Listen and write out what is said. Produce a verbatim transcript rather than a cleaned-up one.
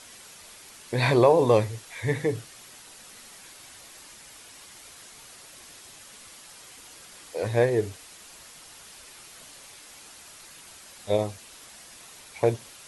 لا والله. هايل. اه. حلو.